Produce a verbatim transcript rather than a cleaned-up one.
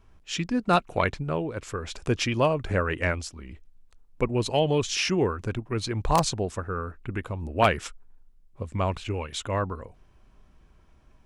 She did not quite know at first that she loved Harry Annesley, but was almost sure that it was impossible for her to become the wife of Mountjoy Scarborough.